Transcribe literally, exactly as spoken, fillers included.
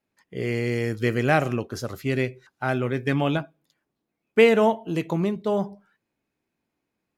eh, develar lo que se refiere a Loret de Mola, pero le comento